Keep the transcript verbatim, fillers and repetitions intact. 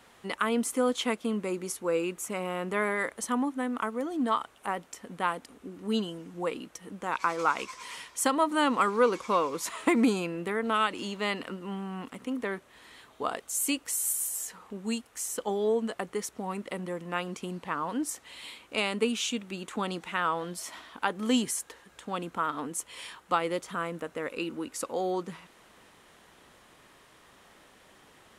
I am still checking babies' weights, and there are, some of them are really not at that weaning weight that I like. Some of them are really close. I mean, they're not even, um, I think they're, what, six weeks old at this point, and they're nineteen pounds. And they should be twenty pounds, at least twenty pounds, by the time that they're eight weeks old.